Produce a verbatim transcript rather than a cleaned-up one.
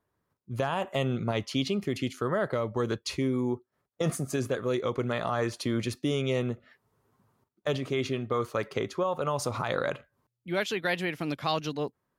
that and my teaching through Teach for America were the two instances that really opened my eyes to just being in education, both like K twelve and also higher ed. You actually graduated from the College of